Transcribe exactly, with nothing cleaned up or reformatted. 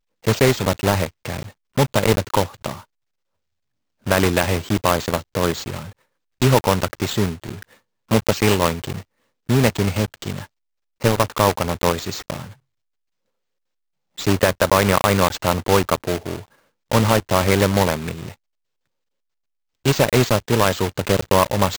He seisovat lähekkäin, mutta eivät kohtaa. Välillä he hipaisevat toisiaan. Ihokontakti syntyy, mutta silloinkin, niinäkin hetkinä, he ovat kaukana toisistaan. Siitä, että vain ja ainoastaan poika puhuu, on haittaa heille molemmille. Isä ei saa tilaisuutta kertoa omasta